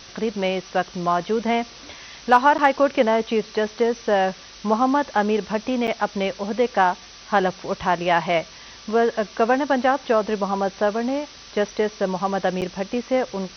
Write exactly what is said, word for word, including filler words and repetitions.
तकरीब में इस वक्त मौजूद हैं। लाहौर हाईकोर्ट के नए चीफ जस्टिस मोहम्मद अमीर भट्टी ने अपने ओहदे का हलफ उठा लिया है। गवर्नर पंजाब चौधरी मोहम्मद सरवर ने जस्टिस मोहम्मद अमीर भट्टी से उन